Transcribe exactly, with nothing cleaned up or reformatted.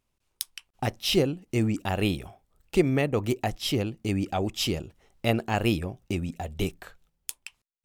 Achiel ewi ariyo kimedo gi achiel ewi auchiel en ariyo ewi adek.